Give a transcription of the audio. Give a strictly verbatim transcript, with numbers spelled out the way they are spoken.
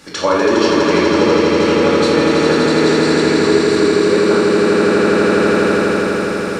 The toilet should be